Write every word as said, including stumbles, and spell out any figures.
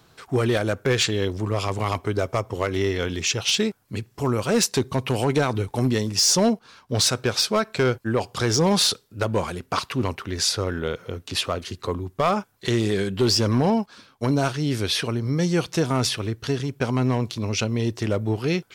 ou aller à la pêche et vouloir avoir un peu d'appât pour aller les chercher. Mais pour le reste, quand on regarde combien ils sont, on s'aperçoit que leur présence, d'abord, elle est partout dans tous les sols, euh, qu'ils soient agricoles ou pas. Et euh, deuxièmement, on arrive sur les meilleurs terrains, sur les prairies permanentes qui n'ont jamais été labourées,